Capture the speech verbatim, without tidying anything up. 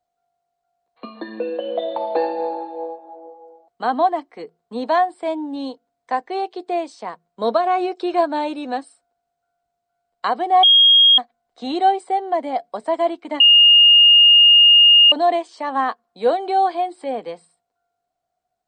まもなくにばん線に各駅停車茂原行きが参ります。危ない黄色い線までお下がりください。この列車はよん両編成です。